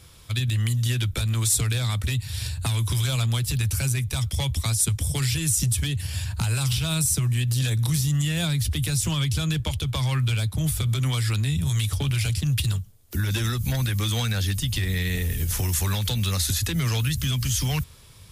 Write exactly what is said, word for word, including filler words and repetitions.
Des milliers de panneaux solaires appelés à recouvrir la moitié des treize hectares propres à ce projet situé à Larjas, au lieu-dit La Gouzinière. Explication avec l'un des porte-parole de la conf, Benoît Jaunet, au micro de Jacqueline Pinon. Le développement des besoins énergétiques, il faut, faut l'entendre de la société, mais aujourd'hui, de plus en plus souvent,